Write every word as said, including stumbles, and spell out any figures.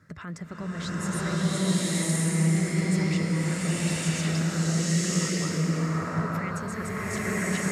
The Pontifical Mission Society conception of Sisters of the Pope Francis has asked for